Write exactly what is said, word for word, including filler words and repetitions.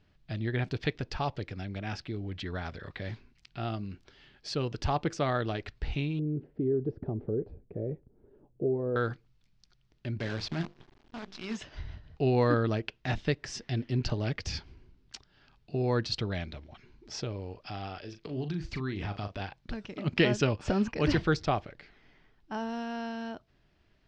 and you're going to have to pick the topic, and I'm going to ask you a would you rather, okay? Um, so the topics are like pain, fear, discomfort, okay? Or embarrassment. Oh, geez. Or like ethics and intellect, or just a random one. So uh, we'll do three. How about that? Okay. Okay. That so sounds good. What's your first topic? Uh,